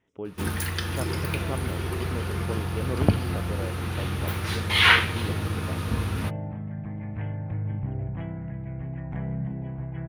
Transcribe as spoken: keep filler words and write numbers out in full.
Пользуюсь. Так, это основное. Тут можно вспомнить одну ручку, которая